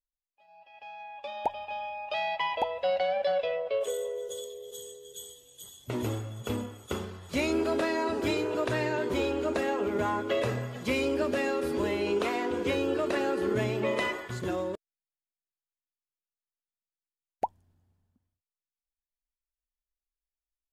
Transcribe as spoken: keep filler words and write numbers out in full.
Jingle bell, jingle bell, jingle bell rock. Jingle bells swing and jingle bells ring. Snow.